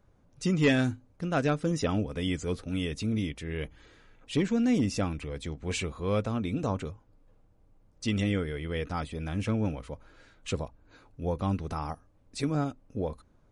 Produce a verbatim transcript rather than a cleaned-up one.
今天跟大家分享我的一则从业经历之谁说内向者就不适合当领导者。今天又有一位大学男生问我说，师傅，我刚读大二，请问我